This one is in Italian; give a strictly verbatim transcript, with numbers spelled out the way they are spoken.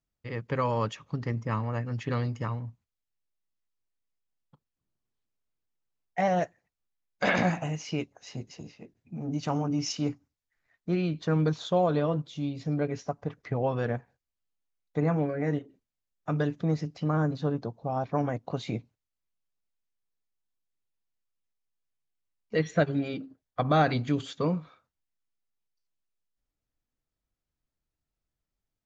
Eh, però ci accontentiamo, dai, non ci lamentiamo. Eh, eh, sì, sì, sì, sì, diciamo di sì. Ieri c'è un bel sole, oggi sembra che sta per piovere. Speriamo magari, vabbè, il fine settimana di solito qua a Roma è così. E stavi a Bari, giusto?